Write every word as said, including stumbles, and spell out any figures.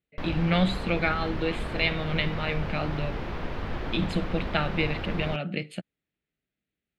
Il nostro caldo estremo non è mai un caldo insopportabile perché abbiamo la brezza